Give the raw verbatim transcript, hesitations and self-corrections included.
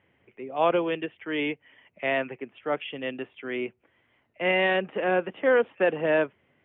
the auto industry and the construction industry. And uh, the tariffs that have